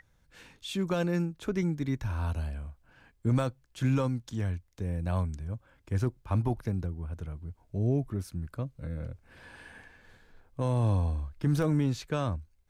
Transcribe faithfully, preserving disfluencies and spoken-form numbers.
슈가는 초딩들이 다 알아요. 음악 줄넘기 할 때 나오는데요. 계속 반복된다고 하더라고요. 오, 그렇습니까? 예. 어, 김성민 씨가